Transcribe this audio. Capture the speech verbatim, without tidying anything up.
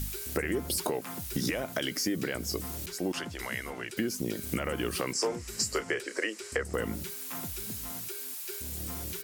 Привет, Псков! Я Алексей Брянцев. Слушайте мои новые песни на радио Шансон сто пять и три эф эм.